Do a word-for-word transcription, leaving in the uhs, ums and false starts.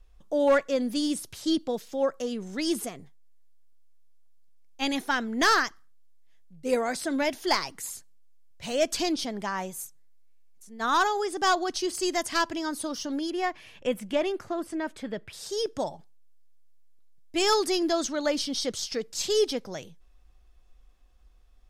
or in these people for a reason. And if I'm not, there are some red flags. Pay attention, guys. It's not always about what you see that's happening on social media. It's getting close enough to the people, building those relationships strategically,